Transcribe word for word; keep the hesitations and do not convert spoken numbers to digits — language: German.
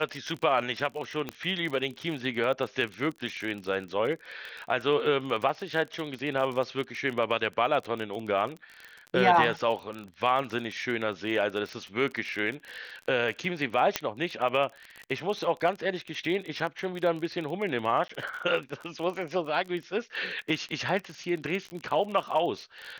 Hört sich super an. Ich habe auch schon viel über den Chiemsee gehört, dass der wirklich schön sein soll. Also ähm, was ich halt schon gesehen habe, was wirklich schön war, war der Balaton in Ungarn. Äh, der Ja, ist auch ein wahnsinnig schöner See, also das ist wirklich schön. Äh, Chiemsee war ich noch nicht, aber ich muss auch ganz ehrlich gestehen, ich habe schon wieder ein bisschen Hummeln im Arsch. Das muss ich so sagen, wie es ist. Ich, ich halte es hier in Dresden kaum noch aus.